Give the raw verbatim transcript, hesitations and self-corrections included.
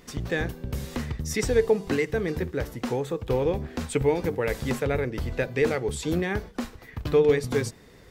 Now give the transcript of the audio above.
cita. Sí se ve completamente plasticoso todo. Supongo que por aquí está la rendijita de la bocina. Todo esto es